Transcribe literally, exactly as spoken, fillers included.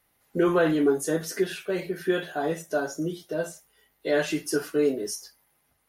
Nur weil jemand Selbstgespräche führt, heißt das nicht, dass er schizophren ist.